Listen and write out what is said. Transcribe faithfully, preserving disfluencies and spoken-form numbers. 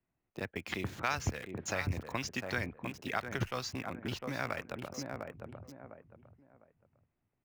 Der Begriff Phrase bezeichnet Konstituenten, die abgeschlossen und nicht mehr erweiterbar sind.